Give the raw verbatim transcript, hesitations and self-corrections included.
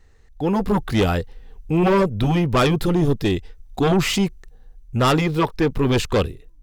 কোন প্রক্রিয়ায় ঙ দুই বায়ুথলি হতে কৌশিক নালীর রক্তে প্রবেশ করে